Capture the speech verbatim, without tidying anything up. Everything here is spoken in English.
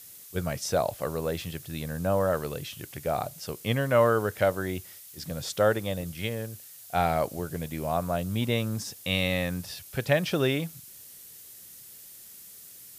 with myself, our relationship to the inner knower, our relationship to God. So inner knower recovery is going to start again in June. Uh, we're going to do online meetings and potentially